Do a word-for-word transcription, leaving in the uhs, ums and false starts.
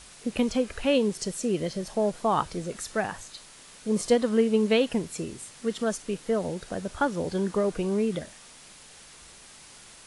who can take pains to see that his whole thought is expressed, instead of leaving vacancies which must be filled by the puzzled and groping reader.